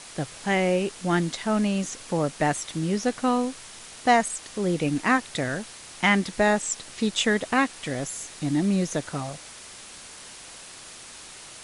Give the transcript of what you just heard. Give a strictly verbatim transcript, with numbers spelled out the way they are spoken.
The play won Tonys for Best Musical, Best Leading Actor, and Best Featured Actress in a Musical.